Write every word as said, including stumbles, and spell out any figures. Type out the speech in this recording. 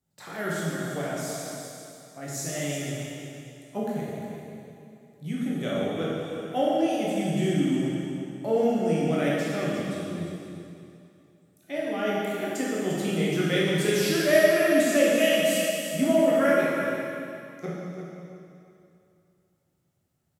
tiresome requests by saying, okay, you can go, but only if you do only what I tell you to do. And like a typical teenager, Balaam says, sure, Dad, whatever you say, thanks. You won't regret it.